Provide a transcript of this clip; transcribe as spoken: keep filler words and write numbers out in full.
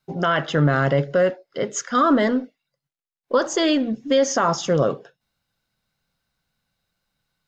Not dramatic, but it's common. Let's say this australope.